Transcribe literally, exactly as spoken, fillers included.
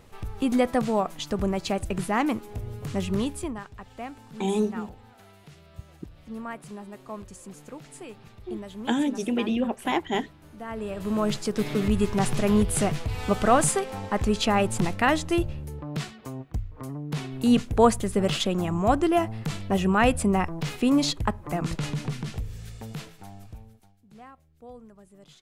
И для того, чтобы начать экзамен, нажмите на Attempt Quiz Now. Внимательно ознакомьтесь с инструкцией и нажмите на Start. Далее вы можете тут увидеть на странице вопросы, отвечаете на каждый, и после завершения модуля нажимаете на Finish Attempt. Для полного завершения